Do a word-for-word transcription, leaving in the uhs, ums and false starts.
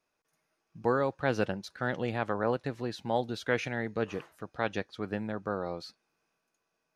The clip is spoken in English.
Borough presidents currently have a relatively small discretionary budget for projects within their boroughs.